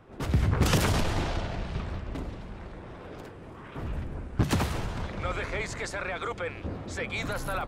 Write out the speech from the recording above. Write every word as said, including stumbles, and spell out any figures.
No dejéis que se reagrupen. Seguid hasta la